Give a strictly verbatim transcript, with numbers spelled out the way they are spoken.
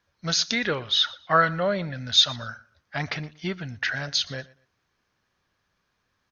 Mosquitoes are annoying in the summer and can even transmit